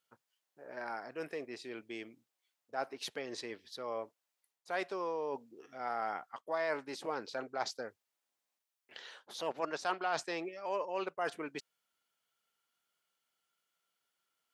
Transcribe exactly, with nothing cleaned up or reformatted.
uh, I don't think this will be that expensive. So try to uh, acquire this one, Sunblaster. So for the sandblasting, all, all the parts will be